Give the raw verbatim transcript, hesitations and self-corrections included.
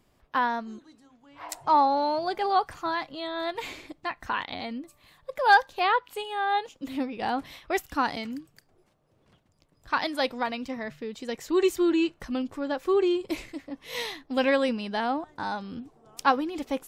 Um, oh, look at little Cotton. Not Cotton. Look at little Captain. There we go. Where's Cotton? Cotton's like running to her food. She's like, Swooty, Swooty, come and pour that foodie. Literally me though. Um, oh, we need to fix